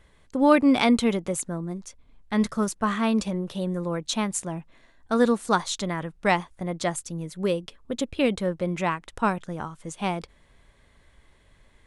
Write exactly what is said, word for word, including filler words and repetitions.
The warden entered at this moment, and close behind him came the Lord Chancellor, a little flushed and out of breath, and adjusting his wig, which appeared to have been dragged partly off his head.